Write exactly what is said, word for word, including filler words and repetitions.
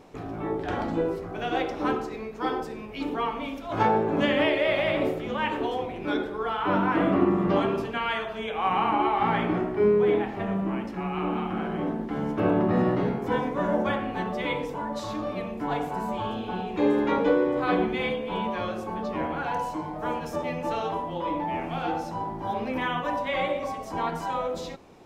But they like to hunt and grunt and eat raw meat. They feel at home in the crime. Undeniably, I'm way ahead of my time. Remember when the days were chilly and Pleistocene? How you made me those pajamas from the skins of woolly mammoths. Only nowadays it's not so chilly.